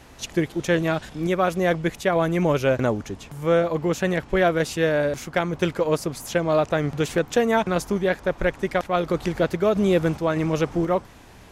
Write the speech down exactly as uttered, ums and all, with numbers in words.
których uczelnia, nieważne jakby chciała, nie może nauczyć. W ogłoszeniach pojawia się, szukamy tylko osób z trzema latami doświadczenia. Na studiach ta praktyka trwa tylko kilka tygodni, ewentualnie może pół roku.